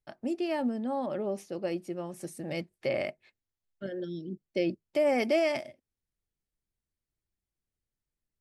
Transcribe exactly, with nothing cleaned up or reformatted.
あミディアムのローストが一番おすすめって、あの、言っていて、で、